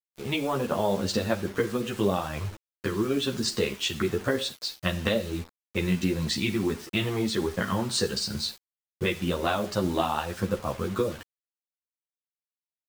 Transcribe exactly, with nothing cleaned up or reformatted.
Anyone at all is to have the privilege of lying. The rulers of the state should be the persons, and they, in their dealings either with enemies or with their own citizens, may be allowed to lie for the public good.